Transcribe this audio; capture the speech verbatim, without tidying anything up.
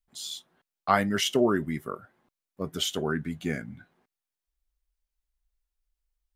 I'm your story weaver. Let the story begin.